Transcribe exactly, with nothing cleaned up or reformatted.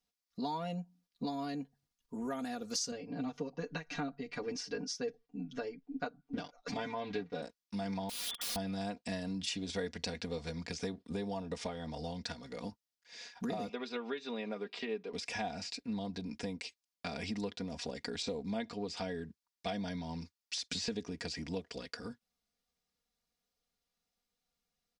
line, line, run out of the scene. And I thought that that can't be a coincidence that they... That, no, my mom did that. My mom signed that, and she was very protective of him because they, they wanted to fire him a long time ago. Really? Uh, there was originally another kid that was cast, and Mom didn't think uh, he looked enough like her. So Michael was hired by my mom specifically because he looked like her.